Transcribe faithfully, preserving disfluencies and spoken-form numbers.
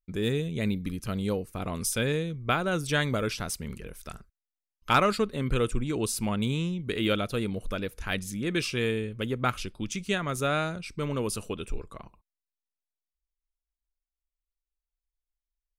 یعنی بریتانیا و فرانسه بعد از جنگ براش تصمیم گرفتن. قرار شد امپراتوری عثمانی به ایالت‌های مختلف تجزیه بشه و یه بخش کوچیکی هم ازش بمونه واسه خود ترکا.